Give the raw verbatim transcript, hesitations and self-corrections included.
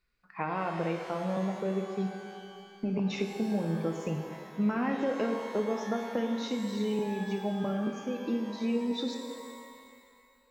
cabra e tal, não é uma coisa que me identifico muito, assim. Mas eu, eu, eu gosto bastante de, de romance e de um suspense